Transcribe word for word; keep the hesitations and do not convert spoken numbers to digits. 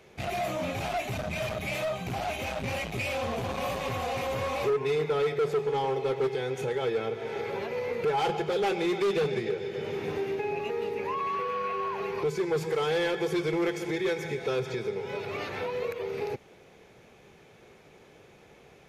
नींद आई तो सुपना आने का कोई चांस है यार। प्यार च पहला नींद ही जाती है। तुसी मुस्कुराए हैं, तुसी जरूर एक्सपीरियंस किया इस चीज को।